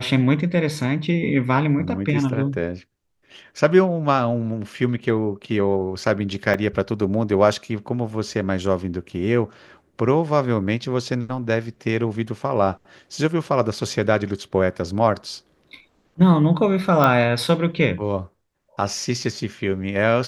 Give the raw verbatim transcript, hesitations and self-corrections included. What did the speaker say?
achei muito interessante e vale muito a Muito pena, viu? estratégico. Sabe uma, um, um filme que eu, que eu, sabe, indicaria para todo mundo? Eu acho que, como você é mais jovem do que eu, provavelmente você não deve ter ouvido falar. Você já ouviu falar da Sociedade dos Poetas Mortos? Não, nunca ouvi falar. É sobre o quê? Pô, assiste esse filme. É